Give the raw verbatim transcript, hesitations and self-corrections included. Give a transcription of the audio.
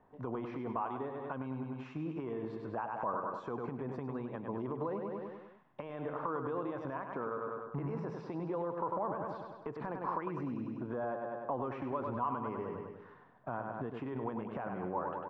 the way she embodied it. I mean, she is that part so convincingly and believably. And her ability as an actor, it is a singular performance. It's kind of crazy that, although she was nominated, uh, that she didn't win the Academy Award.